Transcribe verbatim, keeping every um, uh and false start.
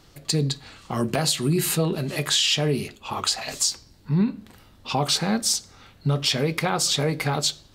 our best refill and ex-sherry hogsheads. Hmm? Hogsheads, not sherry casks. Sherry casks